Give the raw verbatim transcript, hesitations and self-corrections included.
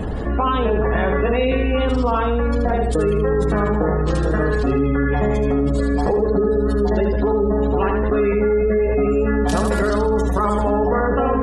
Find Anthony in line and sail from over the sea. Oh, they float like waves, some girls from over the